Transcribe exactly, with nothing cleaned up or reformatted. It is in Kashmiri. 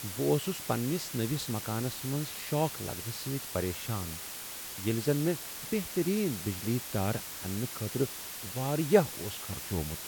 بہٕ اوسُس پننس نٔوس مکانس منٛز شاک لگنہٕ سۭتۍ پریشان ییٚلہ زن مےٚ بہترین بجلی تارٕ اننہٕ خٲطرٕ واریاہ اوس خرچوومت۔